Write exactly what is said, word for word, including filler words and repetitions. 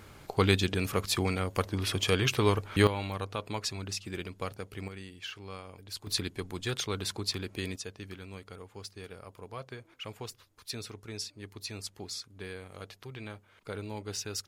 colegii din fracțiunea Partidului Socialiștilor. Eu am arătat maximă deschidere din partea primăriei și la discuțiile pe buget și la discuțiile pe inițiativele noi care au fost ieri aprobate și am fost puțin surprins, e puțin spus, de atitudinea care nu o găsesc